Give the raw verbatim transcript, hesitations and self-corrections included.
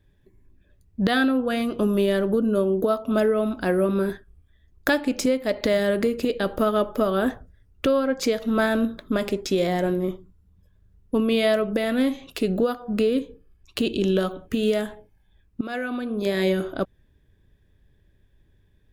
Dano weng omyero gunong gwok marom aroma ka kitye ka terogi ki apokapoka turo cik man ma kityeroni omyero bene kigwokgi ki i lok piya ma romo nyayo